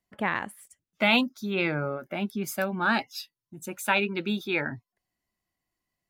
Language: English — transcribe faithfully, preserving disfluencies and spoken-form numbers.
podcast. Thank you. Thank you so much. It's exciting to be here.